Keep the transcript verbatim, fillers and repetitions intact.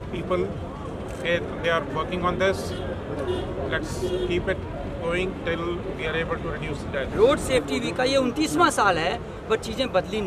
people. They are working on this. Let's keep it going till we are able to reduce that. Road safety week का ये उनतीसवां साल है, but चीजें बदली नहीं।